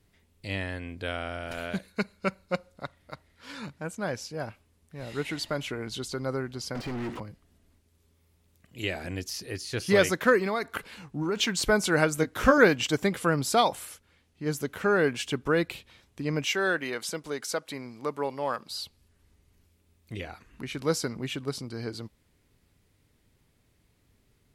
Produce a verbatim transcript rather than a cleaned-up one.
And uh, that's nice. Yeah. Yeah. Richard Spencer is just another dissenting viewpoint. Yeah. And it's, it's just, he like, has the courage. You know what? Richard Spencer has the courage to think for himself. He has the courage to break the immaturity of simply accepting liberal norms. Yeah. We should listen. We should listen to his